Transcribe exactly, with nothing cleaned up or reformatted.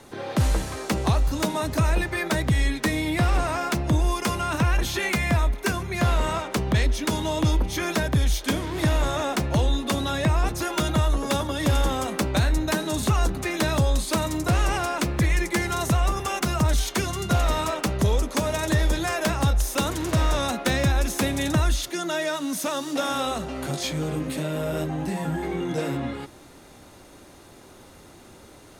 Aklıma kalbime girdin ya, uğruna her şeyi yaptım ya. Mecnun olup çöle düştüm ya, oldun hayatımın anlamı ya. Benden uzak bile olsan da bir gün azalmadı aşkında. Korkor alevlere atsan da değer senin aşkına yansam da. Kaçıyorum kendimden,